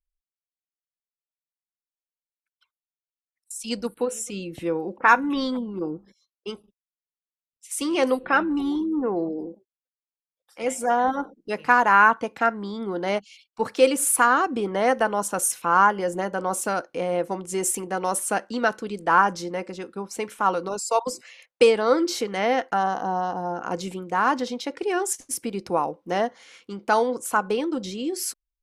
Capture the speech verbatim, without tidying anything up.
Sido possível, o caminho. Em- Sim, é no caminho. Exato, é caráter, é caminho, né? Porque ele sabe, né, das nossas falhas, né, da nossa, eh, vamos dizer assim, da nossa imaturidade, né, que a gen- que eu sempre falo, nós somos perante, né, a, a, a divindade, a gente é criança espiritual, né? Então, sabendo disso,